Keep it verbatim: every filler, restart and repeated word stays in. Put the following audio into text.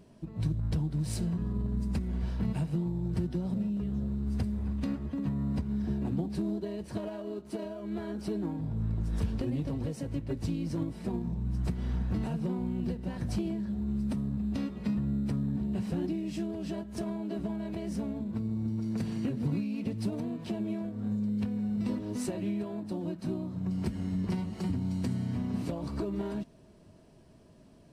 Tout en douceur, avant de dormir, à mon tour d'être à la hauteur maintenant. Donner tendresse à tes petits enfants avant de partir. La fin du jour, j'attends devant la maison le bruit de ton camion saluant ton retour, fort comme un